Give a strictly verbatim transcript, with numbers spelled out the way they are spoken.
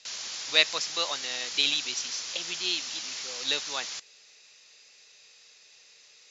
where possible on a daily basis. Every day you eat with your loved one.